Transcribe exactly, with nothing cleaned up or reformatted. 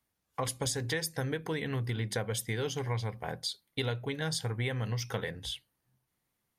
Els passatgers també podien utilitzar vestidors o reservats, i la cuina servia menús calents.